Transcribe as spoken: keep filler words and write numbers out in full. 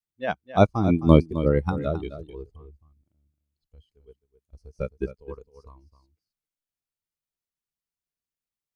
Yeah, yeah. I find noise gain very handy. I use it all the time, especially with, as I said, distorted sounds.